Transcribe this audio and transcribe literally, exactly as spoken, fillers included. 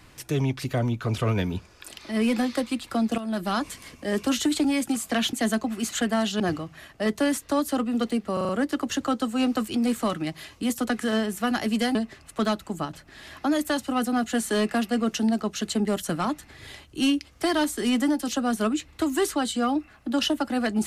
tymi plikami kontrolnymi? Jednolite pliki kontrolne V A T to rzeczywiście nie jest nic strasznego zakupów i sprzedaży. To jest to, co robimy do tej pory, tylko przygotowujemy to w innej formie. Jest to tak zwana ewidencja w podatku V A T. Ona jest teraz prowadzona przez każdego czynnego przedsiębiorcę V A T i teraz jedyne, co trzeba zrobić, to wysłać ją do szefa Krajowej Administracji